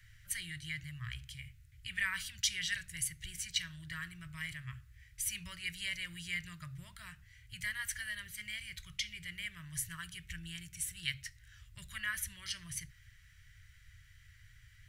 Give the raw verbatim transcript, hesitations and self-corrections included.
i od jedne majke. Ibrahim, čije žrtve se prisjećamo u danima Bajrama, simbol je vjere u jednoga Boga i danas kada nam se nerijetko čini da nemamo snage promijeniti svijet, oko nas možemo se